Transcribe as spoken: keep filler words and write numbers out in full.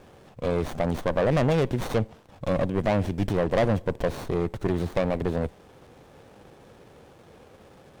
Stanisława Lema. No i oczywiście odbywają się Digital Dragons, podczas których zostały nagrodzone